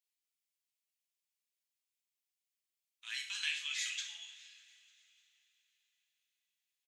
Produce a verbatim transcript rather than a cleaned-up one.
一般来说，生抽